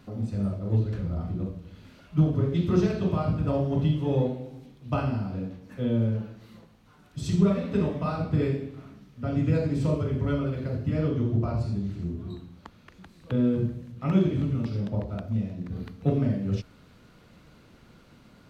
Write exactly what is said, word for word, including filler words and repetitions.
mi sembra la voce che è rapido. Dunque, il progetto parte da un motivo banale. Eh, sicuramente non parte dall'idea di risolvere il problema delle cartiere o di occuparsi dei rifiuti. Eh, a noi dei rifiuti non ce ne importa niente, o meglio,